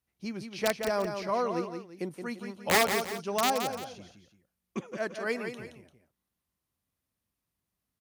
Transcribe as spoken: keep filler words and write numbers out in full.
He was, he was check down Charlie, Charlie in freaking, freaking August, August and July last year at training camp.